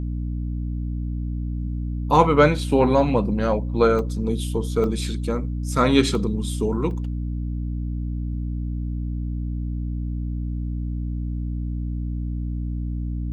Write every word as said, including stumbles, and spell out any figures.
Abi ben hiç zorlanmadım ya okul hayatında hiç sosyalleşirken. Sen yaşadın mı zorluk?